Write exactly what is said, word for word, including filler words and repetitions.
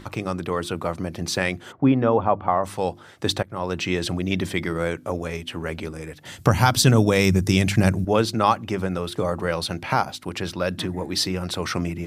knocking on the doors of government and saying, we know how powerful this technology is and we need to figure out a way to regulate it. Perhaps in a way that the internet was not given those guardrails in past, which has led to what we see on social media.